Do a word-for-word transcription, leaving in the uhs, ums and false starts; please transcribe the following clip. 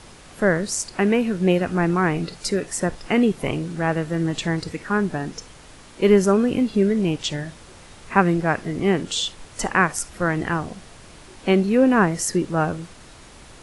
First, I may have made up my mind to accept anything rather than return to the convent. It is only in human nature, having got an inch, to ask for an ell. And you and I, sweet love,